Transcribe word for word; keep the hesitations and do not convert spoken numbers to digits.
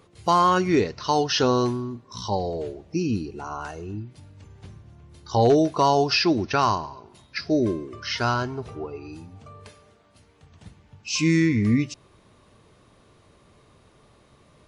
八月涛声吼地来，头高数丈触山回。须臾